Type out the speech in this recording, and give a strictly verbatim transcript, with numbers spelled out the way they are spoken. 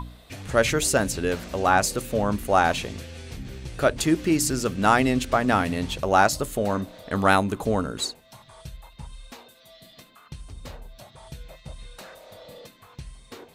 pressure-sensitive elastoform flashing. Cut two pieces of nine inch by nine inch elastoform and round the corners.